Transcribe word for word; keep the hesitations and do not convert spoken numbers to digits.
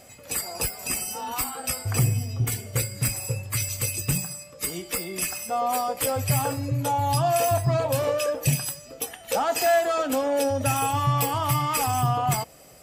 চৈতন্য প্রভু দাসের অনুদান